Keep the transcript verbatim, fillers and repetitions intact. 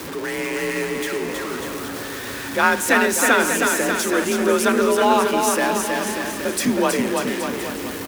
Grand tour. God sent his son, he said, to redeem those under the law, he said, but to what end?